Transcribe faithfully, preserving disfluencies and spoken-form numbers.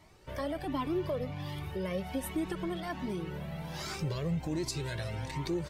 তাহলে ওকে বারণ করো, লাইফ রিস্ক নিয়ে তো কোনো লাভ নেই। বারণ করেছি ম্যাডাম, কিন্তু